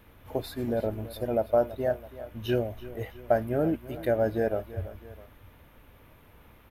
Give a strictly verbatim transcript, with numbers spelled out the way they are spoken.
posible renunciar a la patria, yo, español y caballero.